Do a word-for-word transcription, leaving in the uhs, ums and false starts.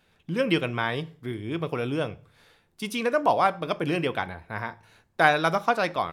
เรื่องเดียวกันไหมหรือมันคนละเรื่องจริงๆแล้วต้องบอกว่ามันก็เป็นเรื่องเดียวกันนะฮะแต่เราต้องเข้าใจก่อน